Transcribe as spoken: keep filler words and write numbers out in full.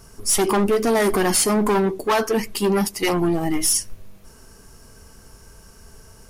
Se completa la decoración con cuatro esquinas triangulares.